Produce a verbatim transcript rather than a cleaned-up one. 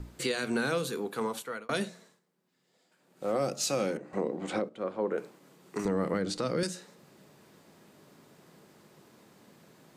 If you have nails, it will come off straight away. Alright, so it would help to hold it in the right way to start with.